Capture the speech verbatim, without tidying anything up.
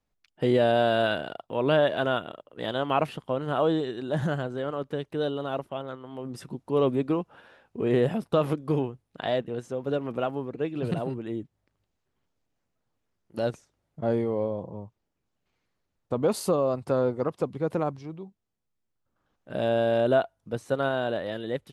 هي والله انا يعني انا ما اعرفش قوانينها قوي زي ما انا قلت لك كده، اللي انا اعرفه عنها ان هم بيمسكوا الكوره وبيجروا ويحطوها في الجون عادي، بس هو بدل ما بيلعبوا بالرجل بيلعبوا بالايد بس. ايوه اه اه. طب يس انت جربت قبل كده تلعب جودو؟ آه لا، بس انا لا يعني لعبت